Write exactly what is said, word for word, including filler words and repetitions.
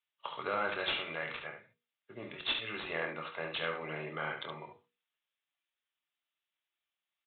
خدا ازشون نگذره. ببین به چه روزی انداختن جوونای مردمو.